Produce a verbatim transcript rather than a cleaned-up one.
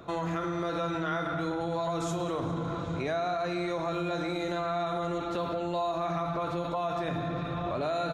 محمدًا عبده ورسوله يا أيها الذين آمنوا اتقوا الله حق تقاته ولا